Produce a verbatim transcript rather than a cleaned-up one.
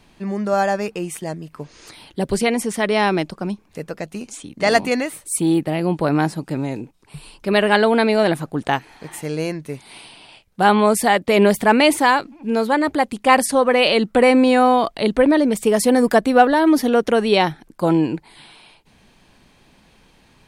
el mundo árabe e islámico. La poesía necesaria me toca a mí. ¿Te toca a ti? Sí. ¿Ya la tienes? Sí, traigo un poemazo que me, que me regaló un amigo de la facultad. Excelente. Vamos a de nuestra mesa, nos van a platicar sobre el premio, el premio a la investigación educativa. Hablábamos el otro día con